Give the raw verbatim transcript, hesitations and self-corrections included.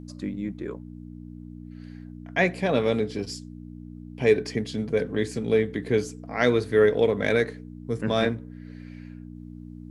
do you do? I kind of only just paid attention to that recently because I was very automatic with mm-hmm. mine.